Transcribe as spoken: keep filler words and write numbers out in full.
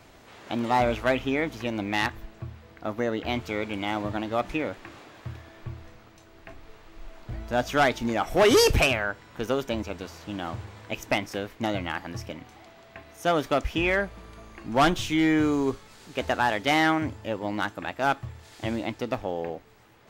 And the ladder is right here, just on the map of where we entered, and now we're gonna go up here. So that's right, you need a Hoi pair! Because those things are just, you know, expensive. No, they're not, I'm just kidding. So let's go up here. Once you get that ladder down, it will not go back up, and we enter the hole.